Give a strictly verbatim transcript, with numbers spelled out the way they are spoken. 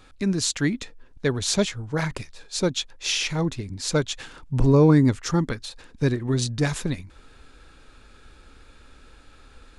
In the street there was such a racket, such shouting, such blowing of trumpets, that it was deafening.